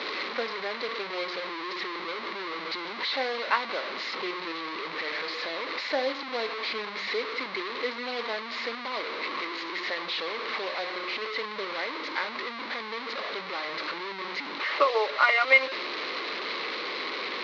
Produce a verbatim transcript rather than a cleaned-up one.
President of the Voice of Louisville, Cheryl Adams, speaking in herself, says what Hume said today is more than symbolic. It's essential for advocating the rights and independence of the blind community. So I am in